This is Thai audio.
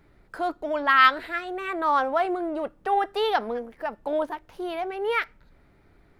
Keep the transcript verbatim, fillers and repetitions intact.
คือกูล้างให้แน่นอนเว้ยมึงหยุดจู้จี้กับมึงกับกูสักทีได้ไหมเนี่ย